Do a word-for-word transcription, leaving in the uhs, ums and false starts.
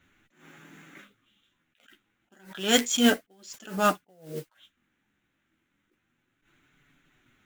Проклятие острова Оук.